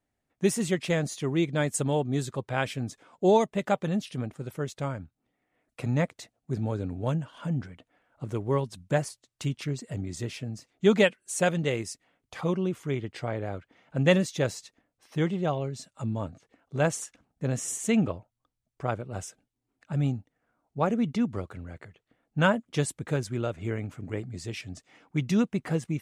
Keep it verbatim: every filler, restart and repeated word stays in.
This is your chance to reignite some old musical passions or pick up an instrument for the first time. Connect with more than one hundred of the world's best teachers and musicians. You'll get seven days totally free to try it out. And then it's just thirty dollars a month, less than a single private lesson. I mean, why do we do Broken Record? Not just because we love hearing from great musicians. We do it because we